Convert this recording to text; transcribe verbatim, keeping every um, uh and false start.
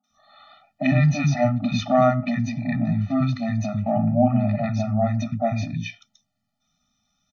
Editors have described getting in the first letter from Warner as a rite of passage.